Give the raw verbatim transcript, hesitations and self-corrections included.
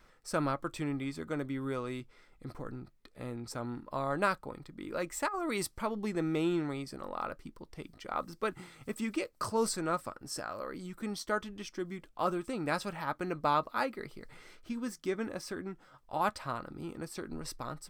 some opportunities are going to be really important and some are not going to be. Like, salary is probably the main reason a lot of people take jobs, but if you get close enough on salary, you can start to distribute other things. That's what happened to Bob Iger here. He was given a certain autonomy and a certain responsibility